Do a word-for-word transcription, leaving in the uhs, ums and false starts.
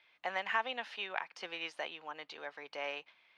And then having a few activities that you want to do every day